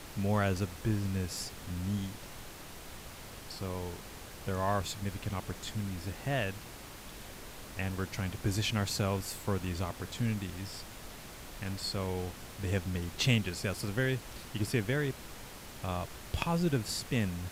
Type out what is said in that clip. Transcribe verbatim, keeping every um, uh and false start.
more as a business need. So there are significant opportunities ahead, and we're trying to position ourselves for these opportunities. And so they have made changes. Yeah, so it's a very, you can say a very uh, positive spin